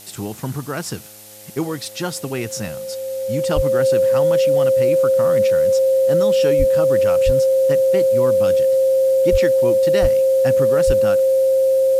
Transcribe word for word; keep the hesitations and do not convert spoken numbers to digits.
tool from Progressive. It works just the way it sounds. You tell Progressive how much you want to pay for car insurance, and they'll show you coverage options that fit your budget. Get your quote today at progressive dot com.